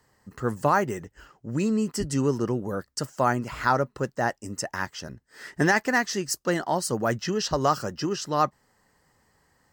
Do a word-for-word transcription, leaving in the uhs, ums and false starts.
provided we need to do a little work to find how to put that into action. And that can actually explain also why Jewish halacha, Jewish law,